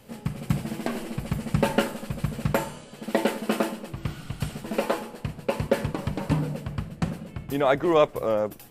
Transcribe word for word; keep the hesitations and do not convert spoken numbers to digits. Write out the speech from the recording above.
You know, I grew up uh,